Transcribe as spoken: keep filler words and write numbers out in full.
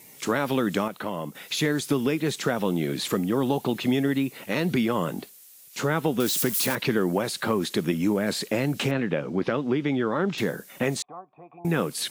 Traveler dot com shares the latest travel news from your local community and beyond. Travel the spectacular west coast of the U S and Canada without leaving your armchair and start taking notes